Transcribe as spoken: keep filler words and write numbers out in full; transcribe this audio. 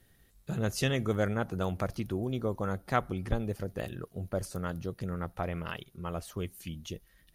La nazione è governata da un partito unico con a capo il Grande Fratello, un personaggio che non appare mai, ma la sua effigie